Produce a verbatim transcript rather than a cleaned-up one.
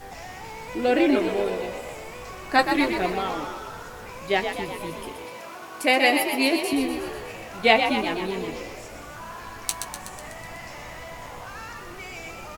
Lorino Mondi, Catherine Kamau, Jackie Vite, Terence Creative, Jackie Nyamini.